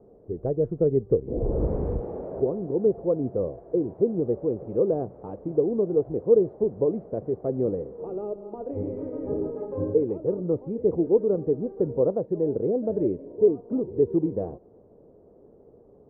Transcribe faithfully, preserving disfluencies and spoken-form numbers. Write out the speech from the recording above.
Detalla su trayectoria. Juan Gómez Juanito, el genio de Fuengirola, ha sido uno de los mejores futbolistas españoles. ¡A la Madrid! El eterno siete jugó durante diez temporadas en el Real Madrid, el club de su vida.